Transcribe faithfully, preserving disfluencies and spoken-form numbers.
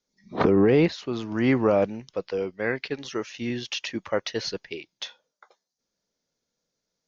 The race was rerun but the Americans refused to participate.